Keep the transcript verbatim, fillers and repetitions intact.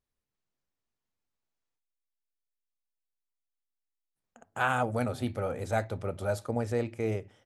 Ah, bueno, sí, pero exacto, pero tú sabes cómo es el que